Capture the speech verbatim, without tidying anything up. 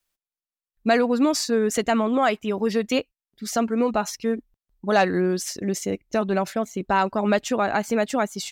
Malheureusement, ce, cet amendement a été rejeté, tout simplement parce que voilà, le, le secteur de l'influence n'est pas encore mature, assez mature, assez